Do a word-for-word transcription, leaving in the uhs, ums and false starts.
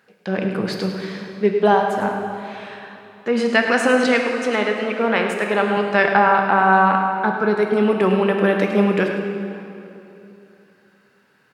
toho inkoustu vyplácá. Takže takhle samozřejmě, pokud si najdete někoho na Instagramu tak a, a, a půjdete k němu domů, nepůjdete k němu do